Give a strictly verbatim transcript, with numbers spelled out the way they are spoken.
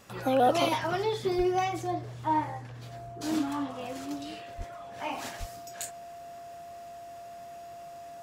Like, okay. okay. I want to show you guys what uh, my mom gave me.